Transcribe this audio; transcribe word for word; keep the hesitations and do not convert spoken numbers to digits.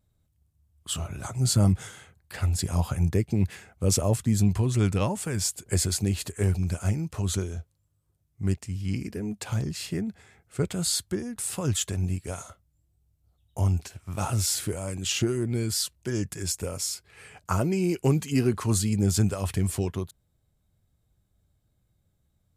So langsam kann sie auch entdecken, was auf diesem Puzzle drauf ist. Es ist nicht irgendein Puzzle. Mit jedem Teilchen wird das Bild vollständiger. Und was für ein schönes Bild ist das. Annie und ihre Cousine sind auf dem Foto